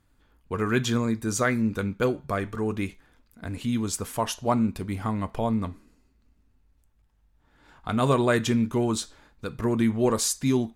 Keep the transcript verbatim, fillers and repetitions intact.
were originally designed and built by Brodie, and he was the first one to be hung upon them. Another legend goes that Brodie wore a steel